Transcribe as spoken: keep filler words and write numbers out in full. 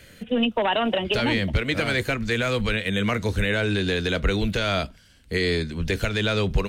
Es un hijo varón, tranquilamente. Está bien, permítame dejar de lado, en el marco general de, de, de la pregunta, eh, dejar de lado por